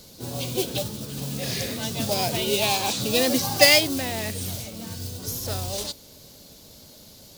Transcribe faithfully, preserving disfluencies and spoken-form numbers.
But yeah, you're gonna be famous. So